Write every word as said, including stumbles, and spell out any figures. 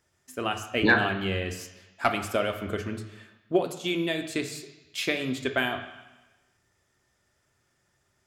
the last eight yeah. or nine years, having started off in Cushman's. What did you notice changed about